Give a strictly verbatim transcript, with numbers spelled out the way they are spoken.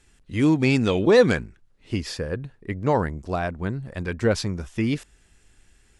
"You mean the women," he said, ignoring Gladwin and addressing the thief.